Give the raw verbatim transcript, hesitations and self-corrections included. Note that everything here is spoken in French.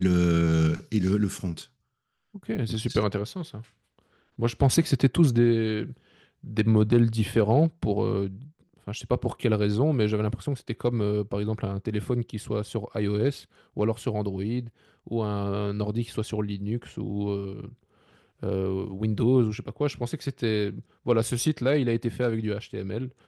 le, et le, le front. Ok, c'est super intéressant ça. Moi, je pensais que c'était tous des, des modèles différents pour, euh, enfin, je sais pas pour quelle raison, mais j'avais l'impression que c'était comme, euh, par exemple, un téléphone qui soit sur iOS ou alors sur Android ou un, un ordi qui soit sur Linux ou euh, euh, Windows ou je sais pas quoi. Je pensais que c'était, voilà, ce site-là, il a été fait avec du H T M L.